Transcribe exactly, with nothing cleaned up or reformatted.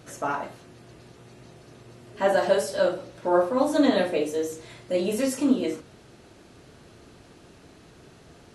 X five has a host of peripherals and interfaces that users can use